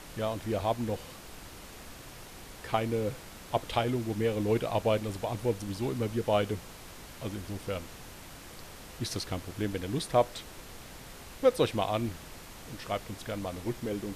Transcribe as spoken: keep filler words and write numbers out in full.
Ja, und wir haben noch keine Abteilung, wo mehrere Leute arbeiten, also beantworten sowieso immer wir beide. Also insofern ist das kein Problem. Wenn ihr Lust habt, hört es euch mal an und schreibt uns gerne mal eine Rückmeldung.